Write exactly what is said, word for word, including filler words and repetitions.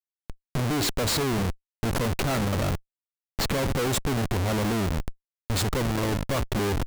En viss person från Kanada skapade ursprunget till Halloween. Och så kommer det Buckley